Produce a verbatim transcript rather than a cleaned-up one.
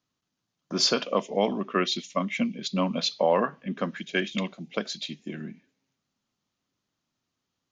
The set of all recursive function is known as R in computational complexity theory.